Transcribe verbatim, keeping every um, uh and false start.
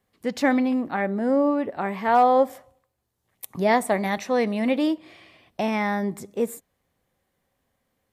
determining our mood, our health, yes, our natural immunity. And it's